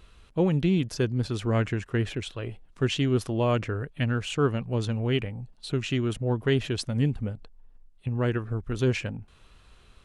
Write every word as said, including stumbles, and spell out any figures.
"Oh, indeed," said Missus Rogers graciously, for she was the lodger, and her servant was in waiting, so she was more gracious than intimate, in right of her position.